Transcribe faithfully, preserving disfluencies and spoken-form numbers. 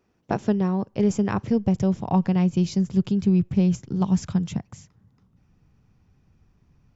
But for now, it is an uphill battle for organisations looking to replace lost contracts.